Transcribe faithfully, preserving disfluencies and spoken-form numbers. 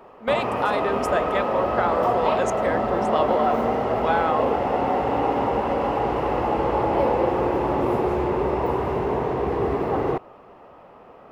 Make items that get more powerful as characters level up. Wow.